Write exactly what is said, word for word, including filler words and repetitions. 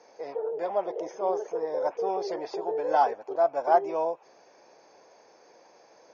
ברמן וקיסוס רצו שהם ישירו בלייב. אתה יודע, ברדיו